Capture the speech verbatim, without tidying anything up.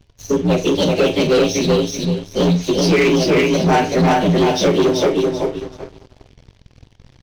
significant degradation in security, security,